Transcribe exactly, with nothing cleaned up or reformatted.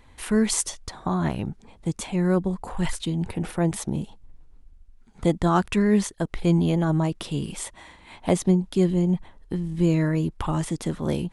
first time the terrible question confronts me. The doctor's opinion on my case has been given very positively.